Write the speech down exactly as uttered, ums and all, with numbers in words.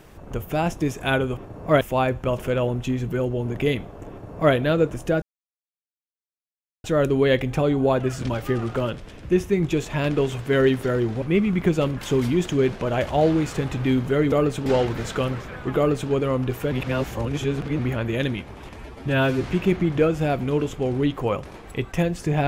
the fastest out of the alright five belt-fed L M Gs available in the game. Alright, now that the stats are out of the way, I can tell you why this is my favorite gun. This thing just handles very very well. Maybe because I'm so used to it, but I always tend to do very regardless of well with this gun, regardless of whether I'm defending out from behind the enemy. Now the P K P does have noticeable recoil. It tends to have